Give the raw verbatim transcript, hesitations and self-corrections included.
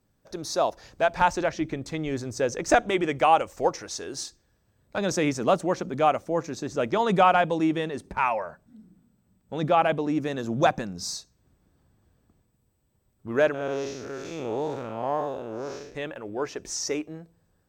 himself. That passage actually continues and says, except maybe the God of fortresses. I'm going to say, he said, let's worship the God of fortresses. He's like, the only God I believe in is power. The only God I believe in is weapons. We read him and worship Satan.